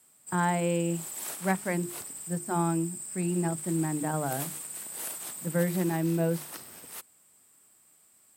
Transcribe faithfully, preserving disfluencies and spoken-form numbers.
I referenced the song Free Nelson Mandela. The version I'm most